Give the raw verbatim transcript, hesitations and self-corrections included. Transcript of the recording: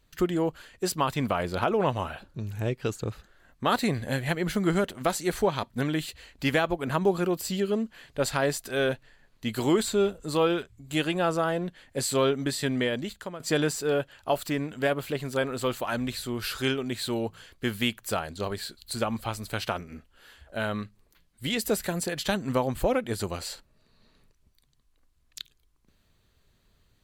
Studio ist Martin Weise. Hallo nochmal. Hey Christoph. Martin, wir haben eben schon gehört, was ihr vorhabt, nämlich die Werbung in Hamburg reduzieren. Das heißt, die Größe soll geringer sein, es soll ein bisschen mehr Nicht-Kommerzielles auf den Werbeflächen sein und es soll vor allem nicht so schrill und nicht so bewegt sein. So habe ich es zusammenfassend verstanden. Ähm, wie ist das Ganze entstanden? Warum fordert ihr sowas?